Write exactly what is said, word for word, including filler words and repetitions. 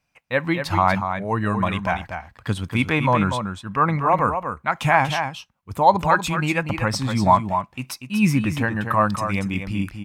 every, every time, time or your, or money, your back. money back. Because with, because with eBay, eBay Motors, Motors, you're burning, burning rubber, rubber, not cash. cash. With all the with parts, all the parts you need at the prices you want, you want it's, it's easy, easy to turn your car into the M V P.